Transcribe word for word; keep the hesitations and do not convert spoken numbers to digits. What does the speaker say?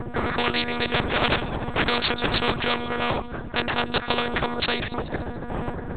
Before leaving the jam garden, the girl sits in a small drum granola and has the following conversation with her.